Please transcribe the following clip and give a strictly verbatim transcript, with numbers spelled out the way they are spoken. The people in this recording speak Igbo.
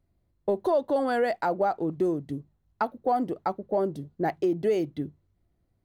Okooko nwere agwa odo odo, akwụkwọ ndụ akwụkwọ ndụ na edo edo.